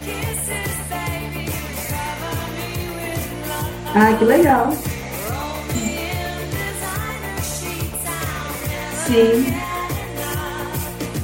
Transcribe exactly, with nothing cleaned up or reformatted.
Ah, que legal. Sim.